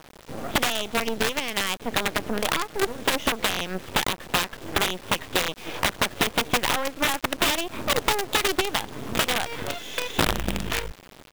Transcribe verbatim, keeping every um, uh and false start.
Today, Jordan Beaver and I took a look at some of the awesome social games for Xbox three sixty. Xbox three sixty is always the life of the party, and so is Jordan Beaver. Take a look.